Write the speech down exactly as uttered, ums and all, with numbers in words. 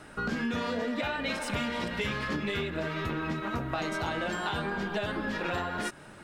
Nun ja nichts wichtig neben, weil's alle anderen Rats.